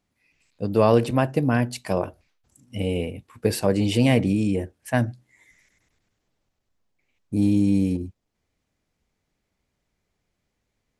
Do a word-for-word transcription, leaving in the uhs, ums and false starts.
Eu dou aula de matemática lá, é, pro pessoal de engenharia, sabe? E